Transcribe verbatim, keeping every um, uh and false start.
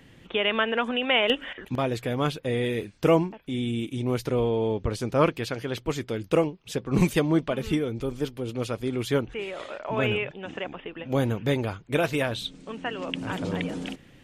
quiere, mándanos un email. Vale, es que además eh, Tron y, y nuestro presentador, que es Ángel Expósito, el Tron, se pronuncia muy parecido, entonces pues nos hace ilusión. Sí, hoy bueno, no sería posible. Bueno, venga, gracias. Un saludo. Hasta Adiós.